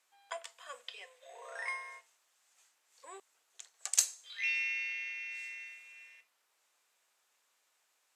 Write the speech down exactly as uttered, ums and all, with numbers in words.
A pumpkin.